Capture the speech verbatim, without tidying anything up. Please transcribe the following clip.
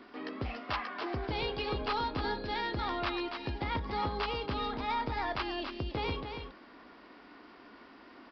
Thank you for the memories. That's all we gon' ever be.